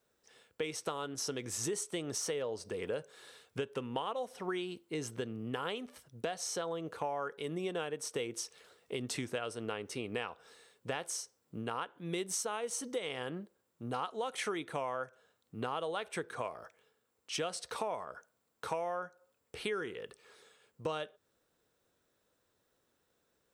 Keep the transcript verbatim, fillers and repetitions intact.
based on some existing sales data, that the Model three is the ninth best-selling car in the United States in two thousand nineteen. Now, that's not mid-size sedan, not luxury car, not electric car, just car. Car, period. But